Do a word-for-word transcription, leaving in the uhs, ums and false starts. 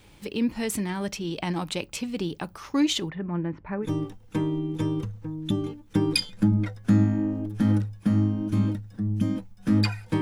Impersonality and objectivity are crucial to modernist poetry.